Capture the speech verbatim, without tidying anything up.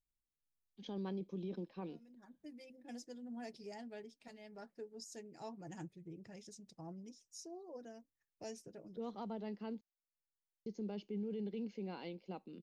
schon manipulieren Aber kann. mit Hand bewegen, kann es mir doch nochmal erklären, weil ich kann ja im Wachbewusstsein auch meine Hand bewegen. Kann ich das im Traum nicht so oder was ist da der Doch, Unterschied? aber dann kannst du dir zum Beispiel nur den Ringfinger einklappen.